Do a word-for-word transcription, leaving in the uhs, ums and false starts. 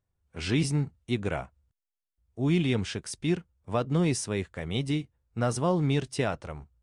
Жизнь – игра. Уильям Шекспир в одной из своих комедий назвал мир театром,